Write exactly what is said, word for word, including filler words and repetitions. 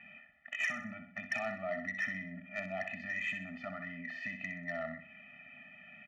shorten the, the timeline between an accusation and somebody seeking um,